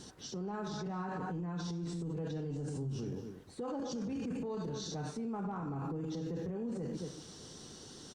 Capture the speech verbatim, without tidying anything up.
što naš grad i naši sugrađani zaslužuju. Stoga ću biti podrška svima vama koji ćete preuzeti